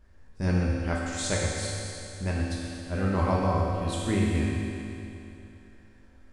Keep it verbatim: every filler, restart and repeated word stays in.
Then, after seconds, minutes, I don't know how long, he was free again.